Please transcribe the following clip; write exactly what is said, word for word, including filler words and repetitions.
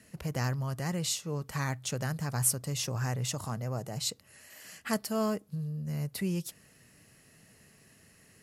پدر مادرش رو طرد شدن توسط شوهرش و خانواده‌اش. حتی توی یک